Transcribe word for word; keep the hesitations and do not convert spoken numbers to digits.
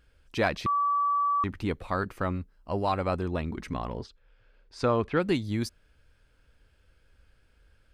ChatGPT apart from a lot of other language models. So throughout the use